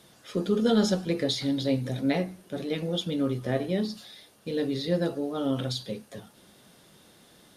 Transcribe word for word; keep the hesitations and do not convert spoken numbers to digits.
Futur de les aplicacions a Internet per llengües minoritàries i la visió de Google al respecte.